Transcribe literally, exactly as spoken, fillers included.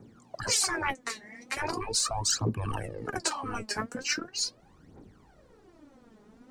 Can also sublime at high temperatures.